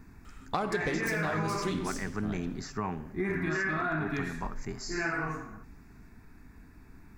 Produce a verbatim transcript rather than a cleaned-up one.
Our debates are now in the streets. Whatever name is wrong, we should be open about this.